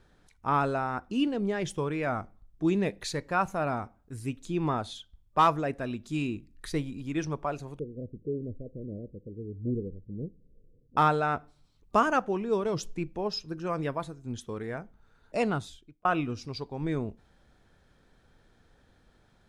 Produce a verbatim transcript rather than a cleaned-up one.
Αλλά είναι μια ιστορία που είναι ξεκάθαρα δική μας, παύλα ιταλική. Ξεγυρίζουμε πάλι σε αυτό το γραφικό, είναι αυτά τα ένα έπα, αλλά πάρα πολύ ωραίος τύπος, δεν ξέρω αν διαβάσατε την ιστορία. Ένας υπάλληλος νοσοκομείου